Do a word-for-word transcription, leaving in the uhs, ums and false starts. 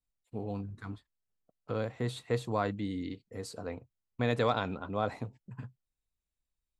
วงจำเออ H H Y B S อะไรเงี้ยไม่แน่ใจว่าอ่านอ่านว่าอะไร